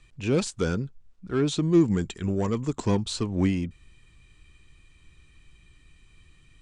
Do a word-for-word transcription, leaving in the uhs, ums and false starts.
Just then, there is a movement in one of the clumps of weed.